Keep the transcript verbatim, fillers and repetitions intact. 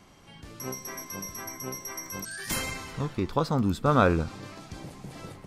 Ok, trois cent douze, pas mal.